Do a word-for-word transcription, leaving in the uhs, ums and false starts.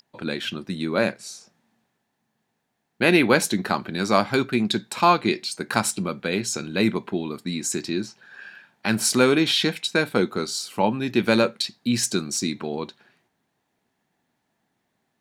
population of the U S. Many Western companies are hoping to target the customer base and labour pool of these cities and slowly shift their focus from the developed eastern seaboard